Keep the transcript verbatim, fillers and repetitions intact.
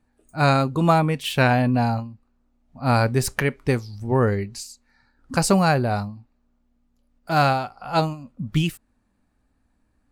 Ah, gumamit siya ng ah, descriptive words. Kaso nga lang, ah, ang beef